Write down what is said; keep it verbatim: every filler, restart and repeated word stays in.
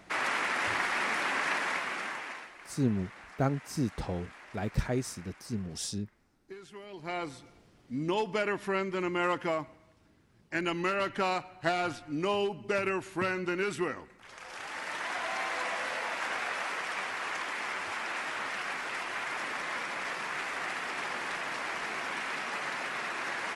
字母当字头来开始的字母诗。Israel has no better friend than America, and America has no better friend than Israel.